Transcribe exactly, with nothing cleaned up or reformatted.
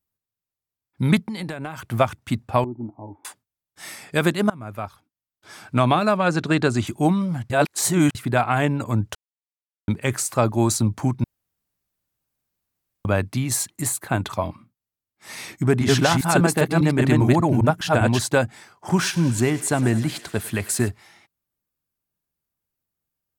Mitten in der Nacht wacht Piet Paulsen auf. Er wird immer mal wach. Normalerweise dreht er sich um, er zieht wieder ein und im extra großen Puten. Aber dies ist kein Traum. Über die Schlafzimmergardine mit dem roten Backsteinmuster huschen seltsame Lichtreflexe.